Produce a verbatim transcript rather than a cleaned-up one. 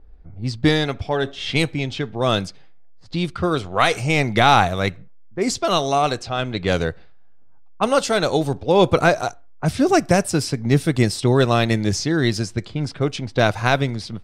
He's been a part of championship runs. Steve Kerr's right-hand guy. Like, they spent a lot of time together. I'm not trying to overblow it, but I, I, I feel like that's a significant storyline in this series is the Kings coaching staff having some